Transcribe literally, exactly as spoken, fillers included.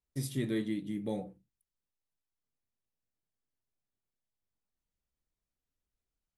assistido aí de, de bom?